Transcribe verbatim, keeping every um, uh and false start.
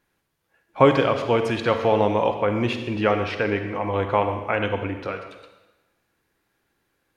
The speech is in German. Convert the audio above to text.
Heute erfreut sich der Vorname auch bei nicht-indianischstämmigen Amerikanern einiger Beliebtheit.